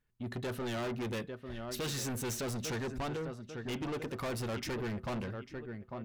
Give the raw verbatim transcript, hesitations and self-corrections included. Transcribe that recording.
You could definitely argue that, definitely argue especially that, since this doesn't trigger plunder, doesn't trigger maybe plunder, look at the cards that are triggering plunder.